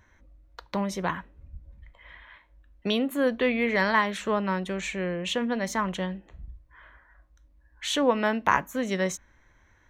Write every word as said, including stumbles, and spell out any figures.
东西吧。名字对于人来说呢，就是身份的象征，是我们把自己的